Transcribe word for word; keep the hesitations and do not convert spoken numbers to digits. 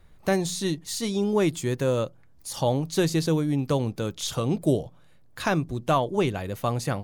但是是因为觉得从这些社会运动的成果看不到未来的方向，